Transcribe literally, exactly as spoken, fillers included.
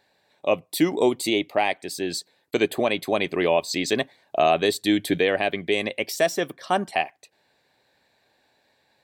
of two O T A practices for the twenty twenty-three offseason. Uh, this due to there having been excessive contact.